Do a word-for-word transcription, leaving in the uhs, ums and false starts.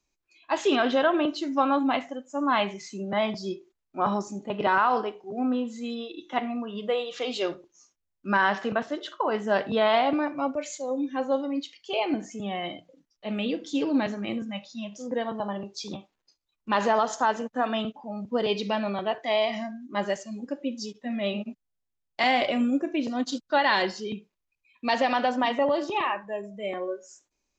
Assim, eu geralmente vou nas mais tradicionais, assim, né? De um arroz integral, legumes e, e carne moída e feijão. Mas tem bastante coisa. E é uma, uma porção razoavelmente pequena, assim, é, é meio quilo mais ou menos, né? quinhentos gramas da marmitinha. Mas elas fazem também com purê de banana da terra, mas essa eu nunca pedi também. É, eu nunca pedi, não tive coragem. Mas é uma das mais elogiadas delas.